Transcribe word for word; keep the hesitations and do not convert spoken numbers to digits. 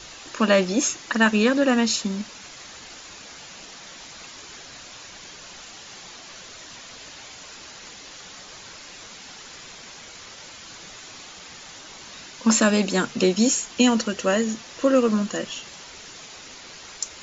pour la vis à l'arrière de la machine. Conservez bien les vis et entretoises pour le remontage.